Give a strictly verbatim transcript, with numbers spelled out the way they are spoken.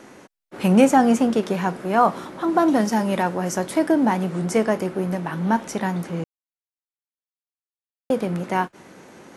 백내장이 생기게 하고요. 황반변상이라고 해서 최근 많이 문제가 되고 있는 망막 질환들 됩니다.